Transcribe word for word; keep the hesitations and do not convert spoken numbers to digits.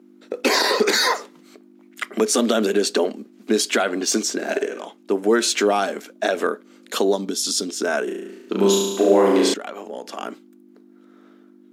But sometimes I just don't miss driving to Cincinnati at all. The worst drive ever, Columbus to Cincinnati. The most boringest drive of all time.